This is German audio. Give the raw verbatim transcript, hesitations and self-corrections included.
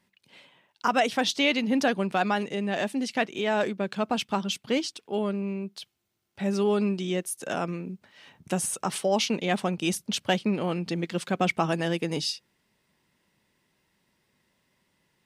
Aber ich verstehe den Hintergrund, weil man in der Öffentlichkeit eher über Körpersprache spricht und Personen, die jetzt ähm, das Erforschen, eher von Gesten sprechen und den Begriff Körpersprache in der Regel nicht.